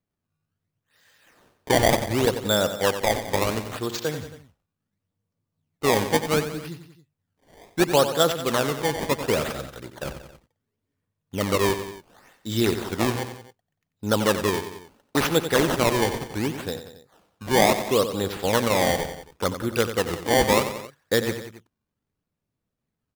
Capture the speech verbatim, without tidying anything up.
کیا آپ بھی اپنا پوڈ کاسٹ بنانے کی سوچ رہے ہیں تو ہم کو ٹرائی کیجیے. یہ پوڈ کاسٹ بنانے کا سب سے آسان طریقہ ہے. نمبر ایک یہ فری ہے. نمبر دو اس میں کئی سارے ایکسپریمنٹس ہیں جو آپ کو اپنے فون اور کمپیوٹر پر ریکارڈ اور ایڈٹ